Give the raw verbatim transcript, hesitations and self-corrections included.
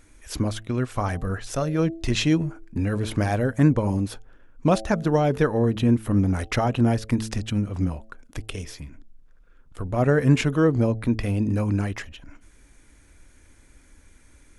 Its muscular fiber, cellular tissue, nervous matter, and bones must have derived their origin from the nitrogenized constituent of milk, the casein. For butter and sugar of milk contain no nitrogen.